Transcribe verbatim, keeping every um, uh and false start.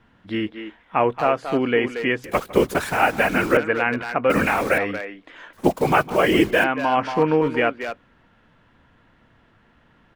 او تاسو له اس پی اس پښتو څخه د نن ورځې لاند خبرونه اورئ. حکومت وايي د معاشونو زیات